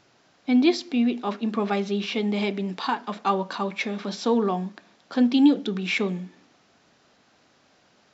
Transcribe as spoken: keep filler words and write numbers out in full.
And this spirit of improvisation that had been part of our culture for so long continued to be shown.